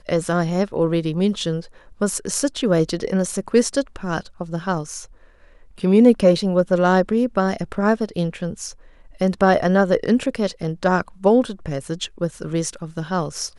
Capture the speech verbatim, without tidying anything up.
as I have already mentioned, was situated in a sequestered part of the house, communicating with the library by a private entrance and by another intricate and dark vaulted passage with the rest of the house.